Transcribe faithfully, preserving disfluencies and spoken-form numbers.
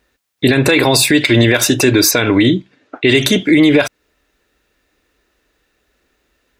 Il intègre ensuite l'université de Saint-Louis et l'équipe universitaire.